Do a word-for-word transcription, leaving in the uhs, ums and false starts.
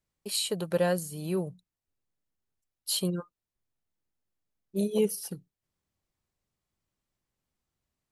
Este do Brasil tinha isso.